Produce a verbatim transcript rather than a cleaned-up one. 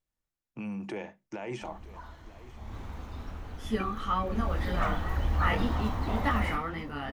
嗯，对，来一勺。行，好，那我知道了。哎，一一一大勺那个